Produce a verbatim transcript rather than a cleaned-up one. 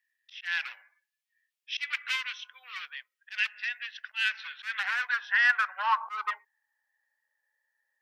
Shadow. She would go to school with him and attend his classes and hold his hand and walk with him